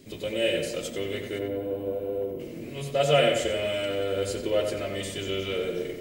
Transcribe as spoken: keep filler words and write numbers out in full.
To to nie jest, aczkolwiek no, zdarzają się sytuacje na mieście, że, że